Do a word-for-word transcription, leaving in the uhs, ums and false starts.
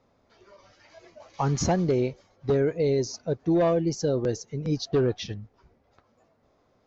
On Sunday there is a two-hourly service in each direction.